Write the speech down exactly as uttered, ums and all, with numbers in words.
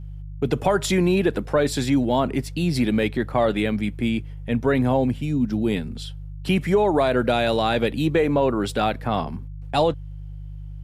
With the parts you need at the prices you want, it's easy to make your car the M V P and bring home huge wins. Keep your ride or die alive at ebay motors dot com. El-